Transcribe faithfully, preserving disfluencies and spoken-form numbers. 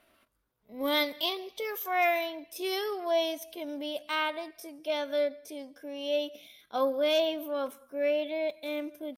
When interfering, two waves can be added together to create a wave of greater amplitude.